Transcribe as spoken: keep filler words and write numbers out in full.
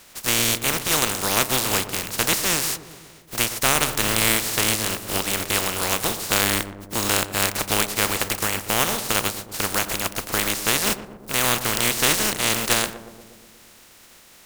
the M P L and Rivals weekend. So this is the start of the new season for the M P L and Rivals. So uh, a couple of weeks ago we had the grand final, so that was sort of wrapping up the previous season. Now on to a new season, and uh,